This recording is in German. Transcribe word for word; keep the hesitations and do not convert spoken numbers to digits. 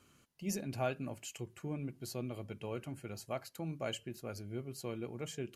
Diese enthalten oft Strukturen mit besonderer Bedeutung für das Wachstum, beispielsweise Wirbelsäule oder Schilddrüse.